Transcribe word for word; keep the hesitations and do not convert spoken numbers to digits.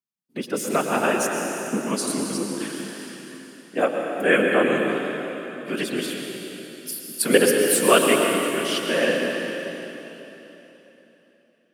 Nicht, dass es nachher heißt, du hast es nur gesagt. Ja, nee, und dann würde ich mich zumindest zur Linken stellen.